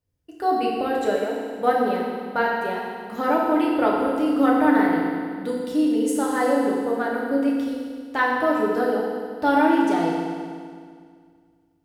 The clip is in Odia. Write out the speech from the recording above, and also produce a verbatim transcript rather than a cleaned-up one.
ପ୍ରାକୃତିକ ବିପର୍ଯ୍ୟୟ, ବନ୍ୟା, ବାତ୍ୟା, ଘରପୋଡ଼ି ପ୍ରଭୃତି ଘଟଣାରେ ଦୁଃଖୀ ନିଃସହାୟ ଲୋକମାନଙ୍କୁ ଦେଖି ତାଙ୍କ ହୃଦୟ ତରଳିଯାଏ ।